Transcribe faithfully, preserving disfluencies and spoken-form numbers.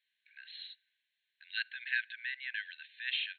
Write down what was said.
and let them have dominion over the fish of